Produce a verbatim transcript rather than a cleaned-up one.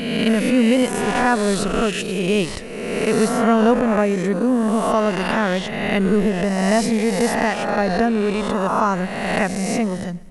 In a few minutes, the travelers approached the gate. It was thrown open by a dragoon who followed the carriage, and who had been the messenger dispatched by Dunwoody to the father, Captain Singleton.